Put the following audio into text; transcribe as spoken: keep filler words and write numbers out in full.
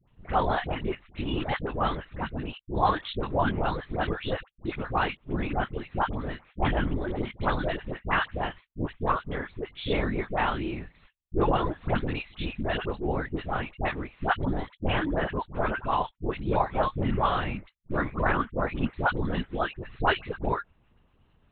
Gullah and his team at the Wellness Company launched the One Wellness membership to provide free monthly supplements and unlimited telemedicine access with doctors that share your values. The Wellness Company's Chief Medical Board designed every supplement and medical protocol with your health in mind, from groundbreaking supplements like the Spike Support